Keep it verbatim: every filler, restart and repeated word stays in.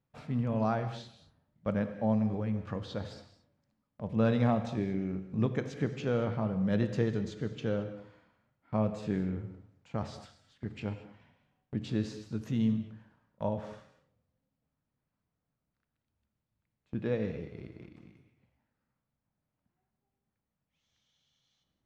in your lives, but an ongoing process of learning how to look at Scripture, how to meditate on Scripture, how to trust Scripture, which is the theme of today.